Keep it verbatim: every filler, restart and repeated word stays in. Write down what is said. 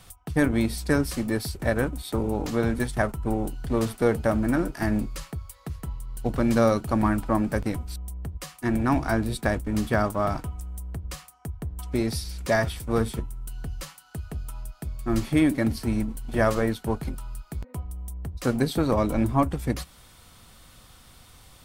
Here we still see this error, so we'll just have to close the terminal and open the command prompt again. And now I'll just type in java space dash version. Now here you can see Java is working. So this was all on how to fix